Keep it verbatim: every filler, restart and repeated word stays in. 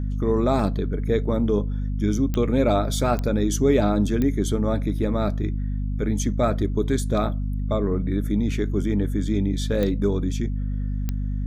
crollate, perché quando Gesù tornerà, Satana e i suoi angeli, che sono anche chiamati principati e potestà, Paolo li definisce così in Efesini sei dodici,